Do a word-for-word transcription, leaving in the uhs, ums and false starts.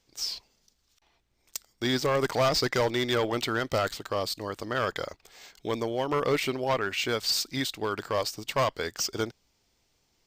These are the classic El Niño winter impacts across North America. When the warmer ocean water shifts eastward across the tropics, it